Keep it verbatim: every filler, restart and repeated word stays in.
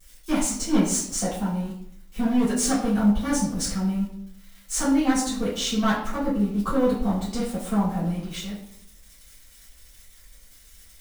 "Yes, it is," said Fanny, who knew that something unpleasant was coming, something as to which she might probably be called upon to differ from her ladyship.